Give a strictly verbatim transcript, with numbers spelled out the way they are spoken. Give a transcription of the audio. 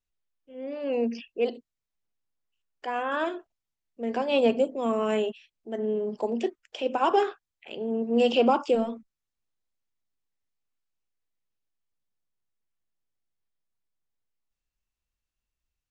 Ừm, vậy có, mình có nghe nhạc nước ngoài, mình cũng thích K-pop á. Bạn nghe K-pop chưa?